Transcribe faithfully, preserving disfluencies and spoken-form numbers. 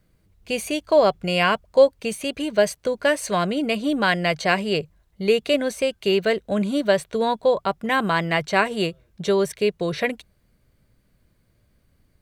किसी को अपने आप को किसी भी वस्तु का स्वामी नहीं मानना चाहिए, लेकिन उसे केवल उन्हीं वस्तुओं को अपना मानना चाहिए, जो उसके पोषण